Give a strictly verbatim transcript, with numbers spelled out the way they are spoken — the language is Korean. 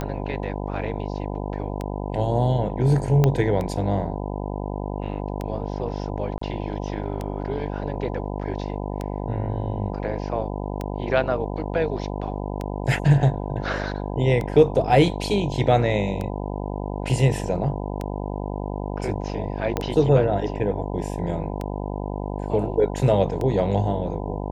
하는 게 내 바램이지, 목표. 아, 요새 그런 거 되게 많잖아. 음, 원소스 멀티 유즈를 하는 게 내 목표지. 음, 그래서 일 안 하고 꿀 빨고 싶어. 이게 그것도 아이피 기반의 비즈니스잖아. 그렇지, 아이피 웹소설 기반이지. 아이피를 갖고 있으면 그걸 어, 웹툰화가 되고 영화화가 되고